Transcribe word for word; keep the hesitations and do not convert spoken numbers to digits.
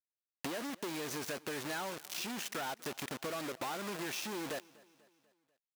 The other thing is, is that there's now shoe straps that you can put on the bottom of your shoe that